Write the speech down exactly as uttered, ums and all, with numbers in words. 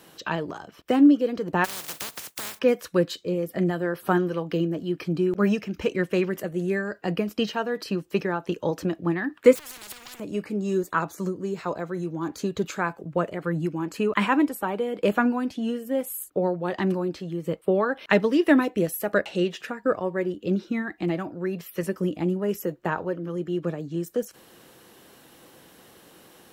which I love. Then we get into the Battle of the Brackets, which is another fun little game that you can do where you can pit your favorites of the year against each other to figure out the ultimate winner. This that you can use absolutely however you want to to track whatever you want to. I haven't decided if I'm going to use this or what I'm going to use it for. I believe there might be a separate page tracker already in here, and I don't read physically anyway, so that wouldn't really be what I use this for.